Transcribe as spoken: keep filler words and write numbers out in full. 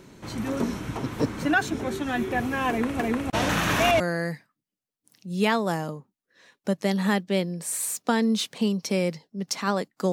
Se no si possono alternare una e una. Were yellow, but then had been sponge painted metallic gold.